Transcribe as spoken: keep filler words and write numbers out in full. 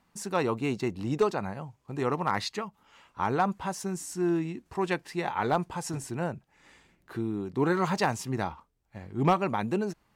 스가 여기에 이제 리더잖아요. 근데 여러분 아시죠? 알람 파슨스 프로젝트의 알람 파슨스는 그 노래를 하지 않습니다. 예, 음악을 만드는